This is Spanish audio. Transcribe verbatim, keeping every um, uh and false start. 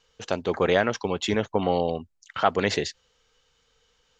tanto coreanos como chinos como japoneses.